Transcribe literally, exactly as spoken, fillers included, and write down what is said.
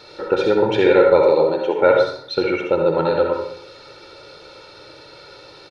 La contractació considera que els elements oferts s'ajusten de manera normal.